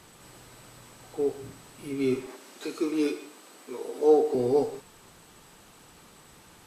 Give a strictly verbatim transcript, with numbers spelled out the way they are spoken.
こう指手首の方向を